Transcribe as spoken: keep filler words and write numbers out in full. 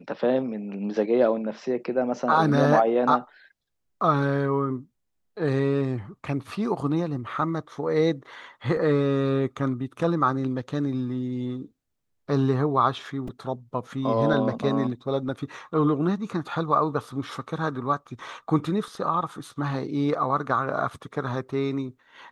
انت فاهم، المزاجيه او النفسيه كده، مثلا اغنيه انا معينه. آه آه كان في أغنية لمحمد فؤاد. آه كان بيتكلم عن المكان اللي اللي هو عاش فيه واتربى فيه، هنا اه المكان اه اللي اتولدنا فيه. الأغنية دي كانت حلوة قوي بس مش فاكرها دلوقتي. كنت نفسي أعرف اسمها إيه أو أرجع أفتكرها تاني.